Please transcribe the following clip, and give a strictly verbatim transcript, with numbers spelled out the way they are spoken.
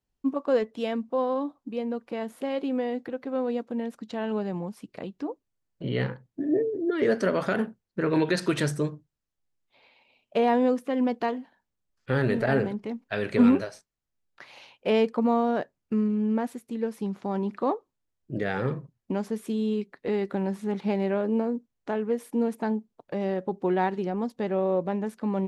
Un poco de tiempo viendo qué hacer y me creo que me voy a poner a escuchar algo de música. ¿Y tú? Y ya, mm, no iba a trabajar, pero como que escuchas tú. Eh, a mí me gusta el metal, Ah, metal. generalmente. A ver qué Ujú. bandas. Eh, como mm, más estilo sinfónico. Ya. No sé si eh, conoces el género, no, tal vez no es tan eh, popular, digamos, pero bandas como